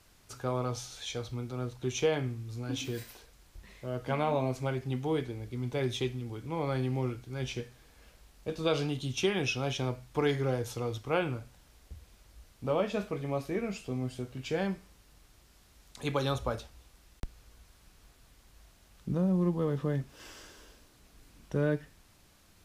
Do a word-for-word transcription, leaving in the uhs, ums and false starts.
Сказал, раз сейчас мы интернет отключаем, значит, канал она смотреть не будет и на комментарии отвечать не будет. Ну, она не может, иначе это даже некий челлендж, иначе она проиграет сразу, правильно? Давай сейчас продемонстрируем, что мы все отключаем и пойдем спать. Да, вырубай Wi-Fi. Так.